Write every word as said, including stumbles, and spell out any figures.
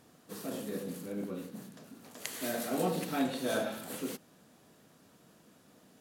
especially I think for everybody. Uh, I want to thank uh,